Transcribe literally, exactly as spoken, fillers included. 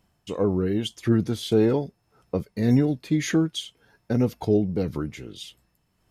are raised through the sale of annual T-shirts and of cold beverages.